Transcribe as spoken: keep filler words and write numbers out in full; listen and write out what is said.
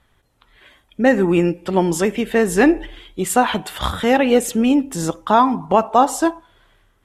Ma d win n tlemẓit ifazen, iṣaḥ-d fexxir, yasmin n tzeqqa n waṭas.